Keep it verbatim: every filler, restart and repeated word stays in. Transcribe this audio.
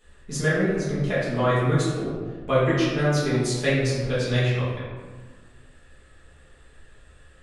His memory has been kept alive most of all by Richard Mansfield's famous impersonation of him.